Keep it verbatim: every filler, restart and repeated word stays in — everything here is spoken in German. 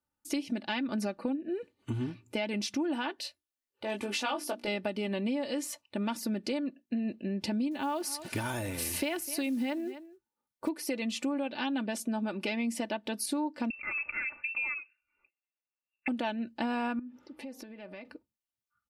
dich mit einem unserer Kunden, mhm. der den Stuhl hat, der du schaust, ob der bei dir in der Nähe ist, dann machst du mit dem einen Termin aus, Geil. fährst zu ihm hin, guckst dir den Stuhl dort an, am besten noch mit dem Gaming-Setup dazu, kann und dann ähm, fährst du wieder weg